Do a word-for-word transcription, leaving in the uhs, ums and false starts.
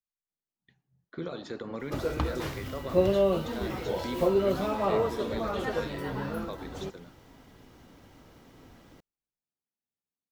külalised oma rünnaku jällegi ei tabanud ning viimane rünnak väljastatud abilastele.